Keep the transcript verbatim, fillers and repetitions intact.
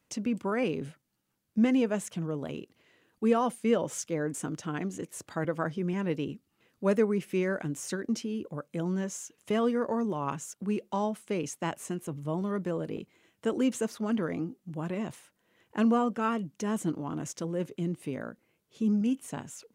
to be brave. Many of us can relate. We all feel scared sometimes. It's part of our humanity. Whether we fear uncertainty or illness, failure or loss, we all face that sense of vulnerability that leaves us wondering, what if? And while God doesn't want us to live in fear, He meets us